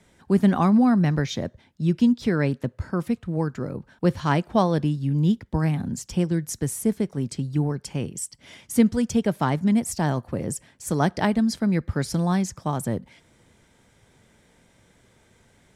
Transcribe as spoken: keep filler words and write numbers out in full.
With an Armoire membership, you can curate the perfect wardrobe with high-quality, unique brands tailored specifically to your taste. Simply take a five-minute style quiz, select items from your personalized closet,